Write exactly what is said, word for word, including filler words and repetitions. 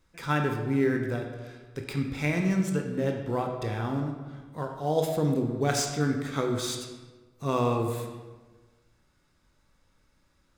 kind of weird that the companions that Ned brought down are all from the western coast of